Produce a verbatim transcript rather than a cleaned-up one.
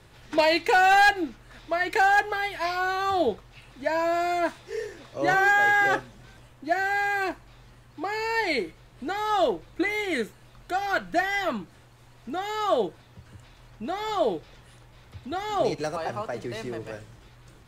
ไม่เคินไม่เคินไม่เอาอย่าอย่าอย่าไม่ no please god damn no no no แล้วก็ปั่นไปชิวๆกัน